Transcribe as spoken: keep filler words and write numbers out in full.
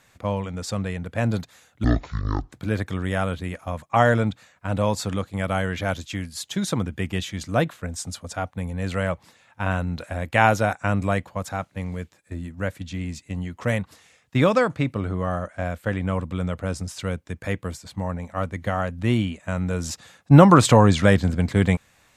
Poll in the Sunday Independent, looking at the political reality of Ireland and also looking at Irish attitudes to some of the big issues, like, for instance, what's happening in Israel and uh, Gaza, and like what's happening with uh, refugees in Ukraine. The other people who are uh, fairly notable in their presence throughout the papers this morning are the Gardaí, and there's a number of stories relating to them, including